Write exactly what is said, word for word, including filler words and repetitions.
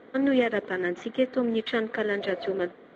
no hiara-banantsika eto amin'ny trano kalandra Joma